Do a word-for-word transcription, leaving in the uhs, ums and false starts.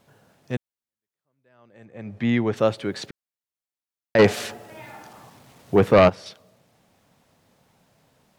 and come down and, and be with us, to experience life with us.